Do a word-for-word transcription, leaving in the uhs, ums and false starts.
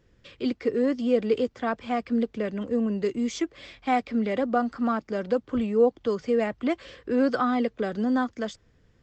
Ilki öz yerli etrap häkimlikleriniň öňünde üýşüp, häkimlere bankomatlarda pul ýokdugy sebäpli öz aýlyklaryny nagdlaşdyrdy.